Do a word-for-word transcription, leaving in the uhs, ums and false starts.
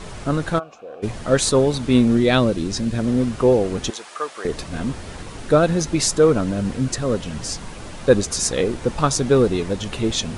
On the contrary, our souls being realities and having a goal which is appropriate to them, God has bestowed on them intelligence, that is to say, the possibility of education.